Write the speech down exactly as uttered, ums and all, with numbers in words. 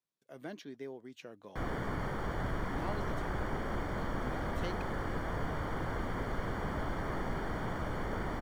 eventually they will reach our goal. Now is the time. Take